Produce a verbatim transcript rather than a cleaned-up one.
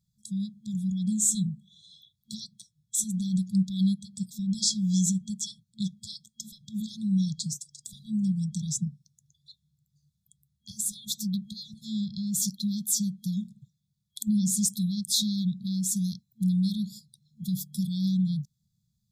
Това е първороден син. Как създаде компанията, каква беше визията ти и как това повлия на майчинството? Това е много интересно. Аз само ще допълня ситуацията с това, че се намирах в края на